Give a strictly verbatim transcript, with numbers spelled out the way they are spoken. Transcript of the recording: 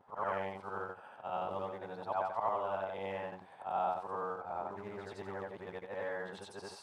Ranger, uh, Logan and Alcala, and uh, for uh, really, really, really, really good there. Just, just